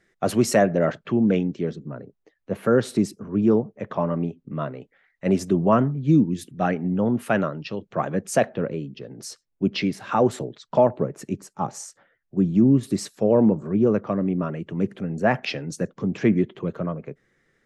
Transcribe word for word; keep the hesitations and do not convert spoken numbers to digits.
As we said, there are two main tiers of money. The first is real economy money, and is the one used by non-financial private sector agents, which is households, corporates, it's us. We use this form of real economy money to make transactions that contribute to economic activity.